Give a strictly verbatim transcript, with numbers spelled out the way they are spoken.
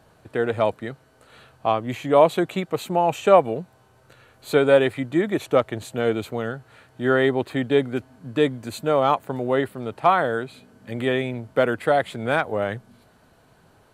right there to help you. Uh, you should also keep a small shovel so that if you do get stuck in snow this winter, you're able to dig the, dig the snow out from away from the tires and getting better traction that way.